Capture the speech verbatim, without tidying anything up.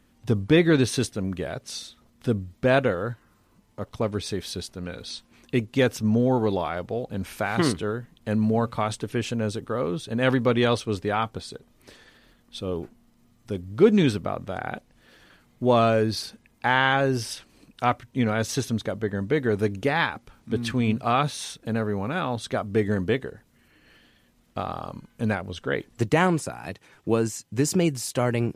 The bigger the system gets, the better a Clever Safe system is. It gets more reliable and faster hmm. and more cost efficient as it grows, and everybody else was the opposite. So the good news about that was as you know, as systems got bigger and bigger, the gap between mm-hmm. us and everyone else got bigger and bigger. Um, and that was great. The downside was this made starting